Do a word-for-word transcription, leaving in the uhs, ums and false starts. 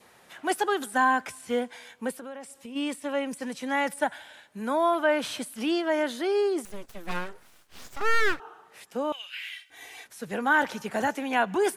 Мы с тобой в ЗАГСе, мы с тобой расписываемся, начинается новая счастливая жизнь. Что? В супермаркете, когда ты меня быстро